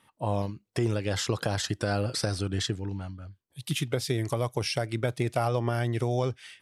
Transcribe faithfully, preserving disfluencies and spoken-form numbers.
a tényleges lakáshitel szerződési volumenben. Egy kicsit beszéljünk a lakossági betétállományról.